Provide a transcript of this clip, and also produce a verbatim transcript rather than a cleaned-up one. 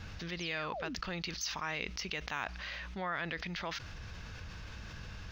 the video about the Conjunctivitis Phi to get that more under control.